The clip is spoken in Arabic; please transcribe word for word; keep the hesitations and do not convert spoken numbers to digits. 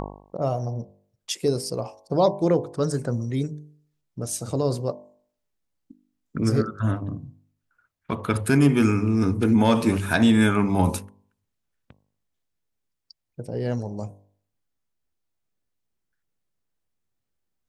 آه ما مش كده الصراحة، كنت بلعب كورة وكنت بنزل تمرين، بس خلاص بقى زهقت. آه، فكرتني بال... بالماضي والحنين إلى الماضي. كانت أيام والله.